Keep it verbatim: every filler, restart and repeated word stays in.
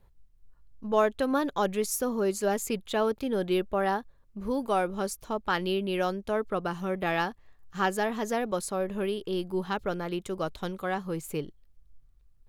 বৰ্তমান অদৃশ্য হৈ যোৱা চিত্ৰাৱতী নদীৰ পৰা ভূগৰ্ভস্থ পানীৰ নিৰন্তৰ প্ৰৱাহৰ দ্বাৰা হাজাৰ হাজাৰ বছৰ ধৰি এই গুহা প্ৰণালীটো গঠন কৰা হৈছিল।